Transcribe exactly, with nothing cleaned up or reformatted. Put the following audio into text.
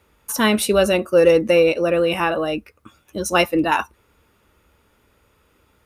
time she wasn't included, they literally had it like it was life and death.